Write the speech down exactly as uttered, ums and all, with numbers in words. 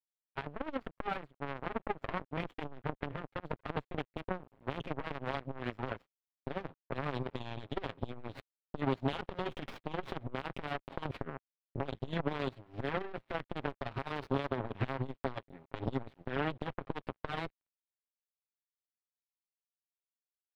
I'm really surprised when locals aren't mentioned who can help those unassisted people make it right along with his list. Yeah, well, and, and again, he was, he was not the most explosive knockout puncher, but he was very effective at the highest level with how he fought you, and he was very difficult to fight.